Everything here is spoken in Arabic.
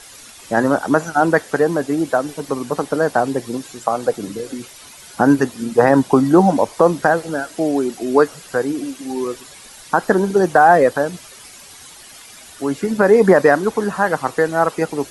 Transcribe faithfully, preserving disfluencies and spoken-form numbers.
يعني م- مثلا عندك في ريال مدريد، عندك بدل البطل ثلاثة، عندك فينيسيوس، عندك امبابي، عندك بلينجهام، كلهم ابطال فعلا يعرفوا يبقوا وجه فريق، وحتى بالنسبه للدعايه فاهم. ويشيل فريق بي- بيعملوا كل حاجه حرفيا، يعرف ياخد